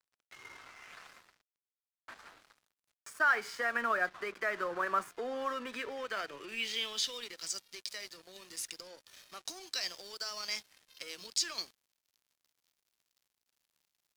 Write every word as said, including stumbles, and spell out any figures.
さあいち試合目の方やっていきたいと思います。オール右オーダーの初陣を勝利で飾っていきたいと思うんですけど、まあ、今回のオーダーはね、えー、もちろん